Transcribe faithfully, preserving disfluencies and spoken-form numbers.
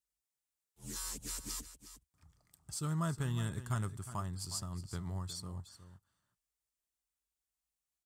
So in my opinion, it kind of defines the sound a bit more, so